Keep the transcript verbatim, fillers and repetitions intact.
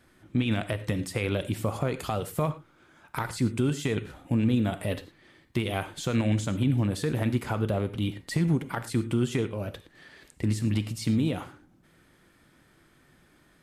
mener, at den taler i for høj grad for aktiv dødshjælp. Hun mener, at det er sådan nogen som hende, hun er selv handicappet, der vil blive tilbudt aktiv dødshjælp, og at det ligesom legitimerer